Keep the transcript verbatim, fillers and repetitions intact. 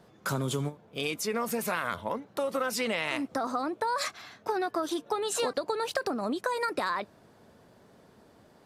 彼女も。一ノ瀬さん、本当おとなしいね。ほんとほんと。この子引っ込みし男の人と飲み会なんてあり。